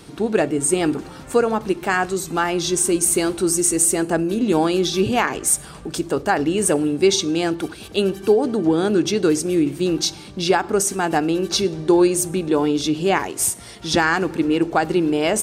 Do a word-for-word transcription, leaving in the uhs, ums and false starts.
De outubro a dezembro, foram aplicados mais de seiscentos e sessenta milhões de reais, o que totaliza um investimento em todo o ano de dois mil e vinte de aproximadamente dois bilhões de reais. Já no primeiro quadrimestre,